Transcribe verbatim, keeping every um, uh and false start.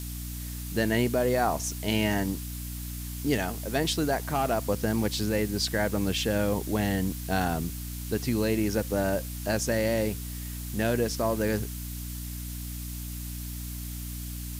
than anybody else. And, you know, eventually that caught up with him, which is they described on the show when um, the two ladies at the S A A noticed all the